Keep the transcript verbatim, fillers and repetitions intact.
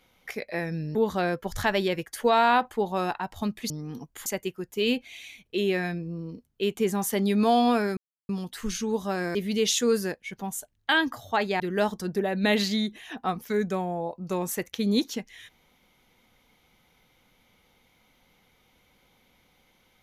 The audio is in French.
euh, pour, euh, pour travailler avec toi, pour euh, apprendre plus, plus à tes côtés. Et, euh, et tes enseignements euh, m'ont toujours... Euh, j'ai vu des choses, je pense, incroyables, de l'ordre de la magie, un peu dans, dans cette clinique.